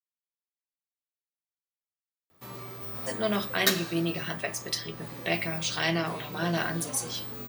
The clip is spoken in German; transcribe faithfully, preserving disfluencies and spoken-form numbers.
Es sind nur noch einige wenige Handwerksbetriebe, Bäcker, Schreiner oder Maler ansässig.